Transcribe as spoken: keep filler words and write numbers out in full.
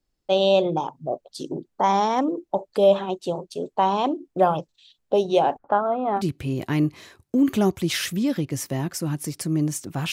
T là một triệu tám. Ok, hai triệu, một triệu tám. Rồi, bây giờ tới... Uh... Die P, ein unglaublich schwieriges Werk, so hat sich zumindest